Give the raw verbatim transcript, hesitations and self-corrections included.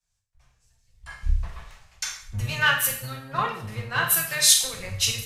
двенадцать ноль ноль в двенадцатой школе. Через